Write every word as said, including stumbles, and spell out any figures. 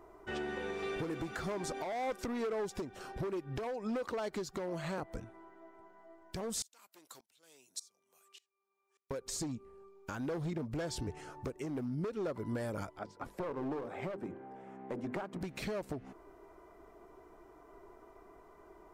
When it becomes all three of those things, when it don't look like it's going to happen, don't stop and complain so much. But see, I know he done blessed me, but in the middle of it, man, I, I, I felt a little heavy. And you got to be careful